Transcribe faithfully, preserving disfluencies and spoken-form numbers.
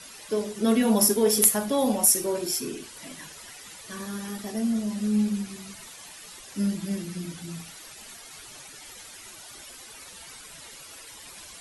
との量もすごいし、砂糖もすごいし、みたいな。あー、食べ物、うん。うん、うん、うん、うん。